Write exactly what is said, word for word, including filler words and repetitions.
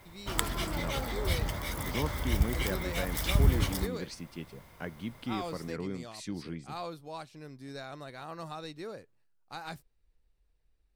Кнопки мы приобретаем в школе и университете, а гибкие формируем всю жизнь.